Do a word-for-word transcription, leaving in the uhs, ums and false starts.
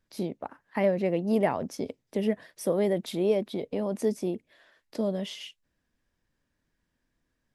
剧吧，还有这个医疗剧，就是所谓的职业剧，因为我自己做的是。